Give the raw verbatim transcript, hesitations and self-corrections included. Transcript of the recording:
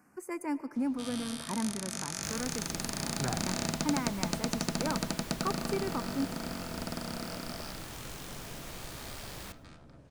싸지 않고 그냥 보관하면 바람 들어도 맛이 떨어질 수 있어요. 네. 하나하나 싸주시고요. 껍질을 벗긴